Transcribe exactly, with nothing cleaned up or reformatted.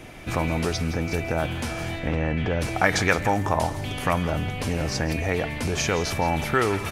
phone numbers and things like that. And uh, I actually got a phone call from them, you know, saying, hey, this show is falling through.